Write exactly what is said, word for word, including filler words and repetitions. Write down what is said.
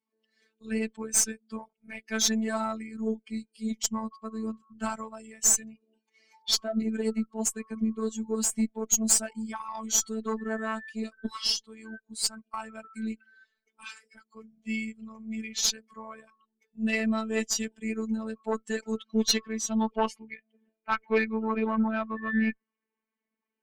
Lijepo je sve to, ne kažem ja, ali ruke kično otpadaju od darova jeseni. Šta mi vredi posle kad mi dođu gosti i počnu sa jao i što je dobra rakija, uh što je ukusan ajvar ili ah kako divno miriše proja. Nema veće prirodne lepote od kuće kraj samoposluge. Tako je govorila moja baba mi.